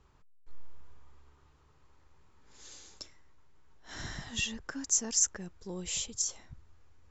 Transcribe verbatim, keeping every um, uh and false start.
жк царская площадь